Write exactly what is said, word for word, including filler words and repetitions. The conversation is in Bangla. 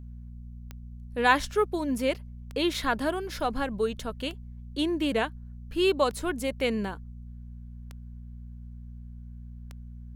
রাষ্ট্রপুঞ্জের এই সাধারণ সভার বৈঠকে ইন্দিরা ফি বছর যেতেন না।